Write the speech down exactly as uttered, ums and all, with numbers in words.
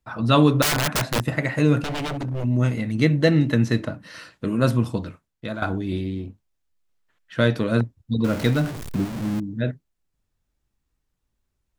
هزود بقى معاك عشان في حاجة حلوة كده جدا مه- يعني جدا انت نسيتها. القلقاس بالخضرة، يا لهوي. شوية قلقاس بالخضرة كده. بجد.